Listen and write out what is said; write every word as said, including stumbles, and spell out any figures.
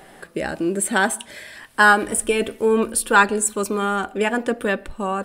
werden. Das heißt, ähm, es geht um Struggles, was man während der Prep hat,